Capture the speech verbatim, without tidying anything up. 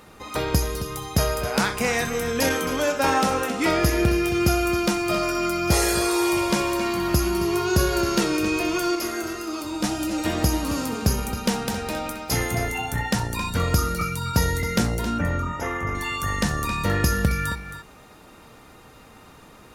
I can't live without you.